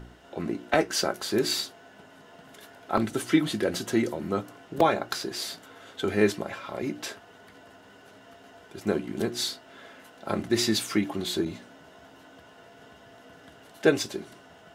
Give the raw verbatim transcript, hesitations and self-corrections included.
on the x-axis and the frequency density on the y-axis. So here's my height, there's no units, and this is frequency density.